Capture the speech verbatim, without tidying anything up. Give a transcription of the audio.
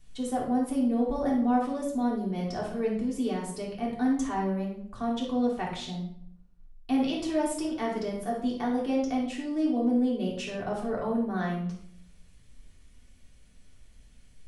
which is at once a noble and marvelous monument of her enthusiastic and untiring conjugal affection, and interesting evidence of the elegant and truly womanly nature of her own mind.